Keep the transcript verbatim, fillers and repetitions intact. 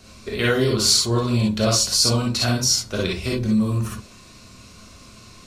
The area was swirling in dust so intense that it hid the moon from